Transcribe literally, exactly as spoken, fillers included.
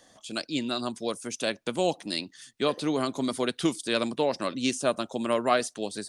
innan han får förstärkt bevakning. Jag tror han kommer få det tufft redan mot Arsenal. Gissar att han kommer att ha Rice på sig